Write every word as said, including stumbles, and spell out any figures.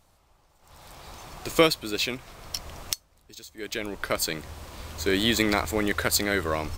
The first position is just for your general cutting, so you're using that for when you're cutting overarm.